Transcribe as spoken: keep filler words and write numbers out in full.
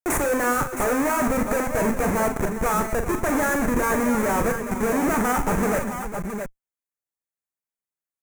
सेना अव्यावृत्तं परितः कृत्वा कतिपयान् दिनानि यावत् द्वन्द्वः अभवत्।